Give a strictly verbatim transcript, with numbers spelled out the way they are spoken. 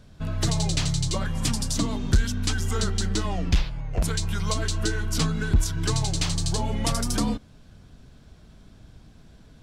Like future, bitch, please let me know. Take your life and turn it to gold. Roll my dope.